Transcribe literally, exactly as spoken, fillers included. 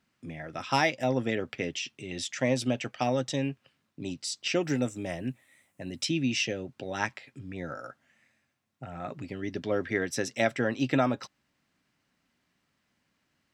Mare. The high elevator pitch is Transmetropolitan meets Children of Men and the T V show Black Mirror. Uh, we can read the blurb here. It says, after an economic